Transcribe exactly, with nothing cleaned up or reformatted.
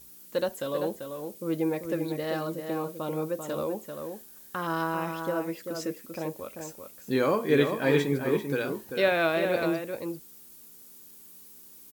teda celou. Teda celou. Uvidím, jak Uvidím, to vyjde, ale zatím mám v plánu obě celou. celou. A, a chtěla bych chtěla zkusit Crankworks. Jo? Jedeš Irish Innsbruck teda? Jo, jo, jedu, jedu Innsbruck.